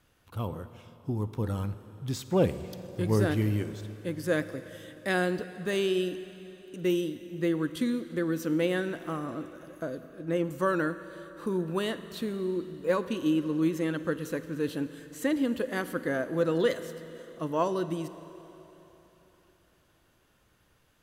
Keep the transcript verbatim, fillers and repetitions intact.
color who were put on display, the exactly. word you used. Exactly. And they, they, they were two, there was a man uh, uh, named Werner who went to L P E, the Louisiana Purchase Exposition, sent him to Africa with a list of all of these